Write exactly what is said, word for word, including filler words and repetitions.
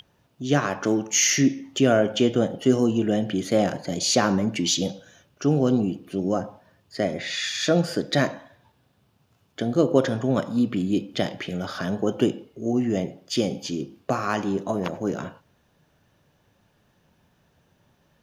亚洲区第二阶段最后一轮比赛啊，在厦门举行。中国女足啊，在生死战整个过程中啊，一比一战平了韩国队，无缘晋级巴黎奥运会啊。